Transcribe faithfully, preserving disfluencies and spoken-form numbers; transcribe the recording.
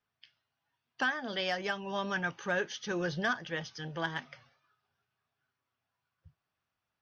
Finally, a young woman approached who was not dressed in black.